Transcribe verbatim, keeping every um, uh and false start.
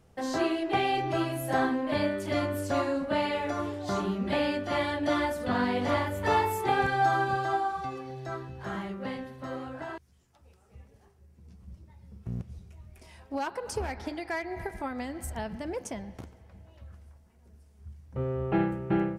She made me some mittens to wear. She made them as white as the snow. I went for a... Welcome to our kindergarten performance of The Mitten.